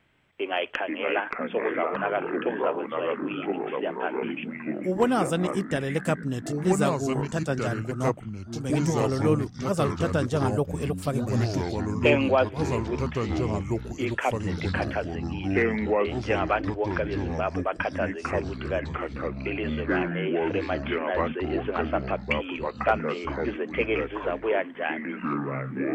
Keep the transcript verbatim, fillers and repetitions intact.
ingayikhangela sokuzabonakala ukuthi okuzakwenziwa kuyini siyaphambili. Ubona zani idale lecabinet liza kuthatha njani khonokho kube ngizolo lolu bazaluthatha njengalokhu elokufaka khona engikwazi ukuthatha njengalokhu icabinet ikhathazekile njengabantu bonke beZimbabwe bakhathazeka ukuthi kanti lelizwe kane i-free marginals ezingasaphaphili kambe izethekeli zizabuya njani.